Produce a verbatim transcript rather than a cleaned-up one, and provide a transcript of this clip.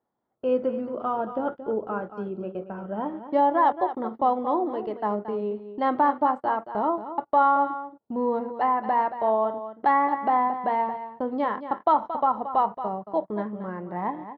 A W R dot org ไม่เกี่ยวละยอระปกหนังฟองน้องไม่เกี่ยวตีนำบ้าภาษาต่อปอมัวบาบาปอนบาบาบาสัญญาปอปอปอปอกุกนังมันละ